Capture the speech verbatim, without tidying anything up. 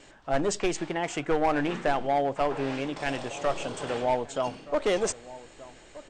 Uh, in this case, we can actually go underneath that wall without doing any kind of destruction to the wall itself. Okay, in this